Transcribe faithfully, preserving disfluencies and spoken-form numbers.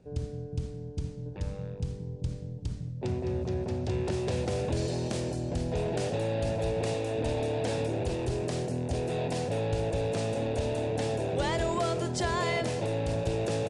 When I was a child,